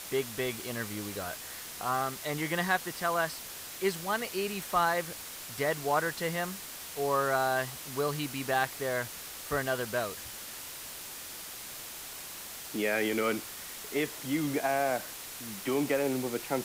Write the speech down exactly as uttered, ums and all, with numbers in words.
big, big interview we got. Um, and you're going to have to tell us, is one eighty-five dead water to him, or uh, will he be back there for another bout? Yeah, you know, and if you uh, don't get in with a chance